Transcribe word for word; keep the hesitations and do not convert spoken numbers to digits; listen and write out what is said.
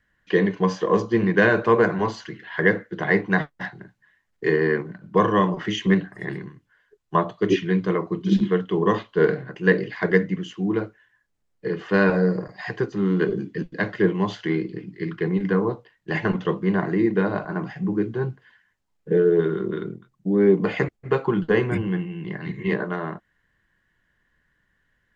كأني في مصر، قصدي ان ده طابع مصري، حاجات بتاعتنا احنا. بره مفيش منها يعني. ما اعتقدش ان انت لو كنت سافرت ورحت آه، هتلاقي الحاجات دي بسهولة. آه، فحتة ال- ال- الأكل المصري ال- الجميل دوت اللي احنا متربيين عليه ده أنا بحبه جدا. آه، وبحب آكل دايما من، يعني إيه، أنا